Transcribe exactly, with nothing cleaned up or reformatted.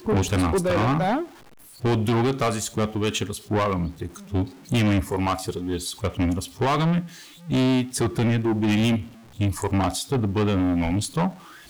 от една страна. Да. От друга, тази, с която вече разполагаме, тъй като има информация, разбира се, с която не разполагаме, и целта ни е да обединим информацията, да бъде на едно место